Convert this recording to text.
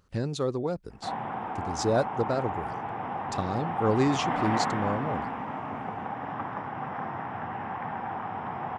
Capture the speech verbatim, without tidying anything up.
Hens are the weapons. The Gazette, the battleground. Time, early as you please tomorrow morning.